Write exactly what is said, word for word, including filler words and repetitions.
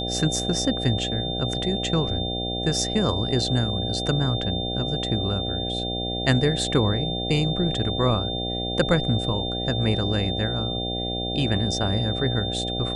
Since this adventure of the two children, this hill is known as the Mountain of the Two Lovers, and their story being bruited abroad, the Breton folk have made a lay thereof, even as I have rehearsed before.